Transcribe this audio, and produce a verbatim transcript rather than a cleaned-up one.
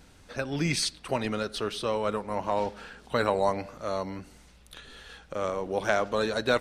at least twenty minutes or so. I don't know how quite how long um, uh, we'll have, but I, I definitely